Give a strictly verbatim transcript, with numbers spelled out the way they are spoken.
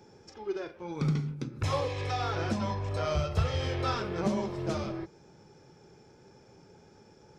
Let's go with that poem. Hoogstad, hoogstad,